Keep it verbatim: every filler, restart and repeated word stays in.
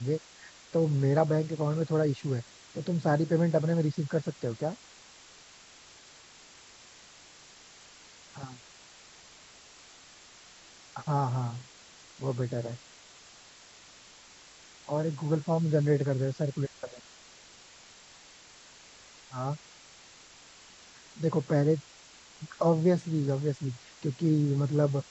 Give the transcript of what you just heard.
होंगे, तो मेरा बैंक अकाउंट में थोड़ा इशू है, तो तुम सारी पेमेंट अपने में रिसीव कर सकते हो क्या? हाँ हाँ हाँ, वो बेटर है। और एक गूगल फॉर्म जनरेट कर दे, सर्कुलेट कर दे। हाँ देखो पहले, ऑब्वियसली ऑब्वियसली, क्योंकि मतलब